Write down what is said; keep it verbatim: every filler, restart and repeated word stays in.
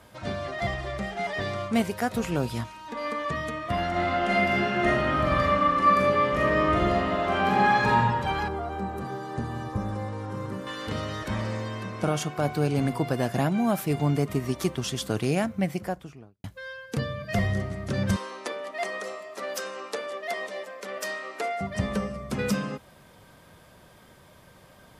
Με δικά τους λόγια. Πρόσωπα του ελληνικού πενταγράμμου αφηγούνται τη δική τους ιστορία με δικά τους λόγια.